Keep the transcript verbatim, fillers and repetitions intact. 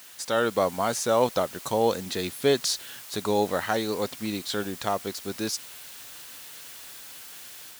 started by myself, Doctor Cole, and Jay Fitz to go over high-yield orthopedic surgery topics, but this